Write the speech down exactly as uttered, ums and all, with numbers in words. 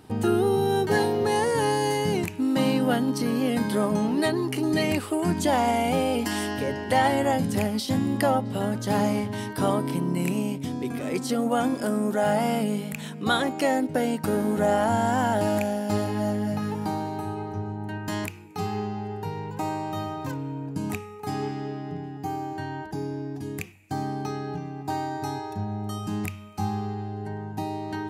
ตัวบ้างไหมไม่หวังจะยืนตรงนั้นข้างในหัวใจแค่ได้รักเธอฉันก็พอใจขอแค่นี้ไม่เคยจะหวังอะไรมากเกินไปกว่ารัก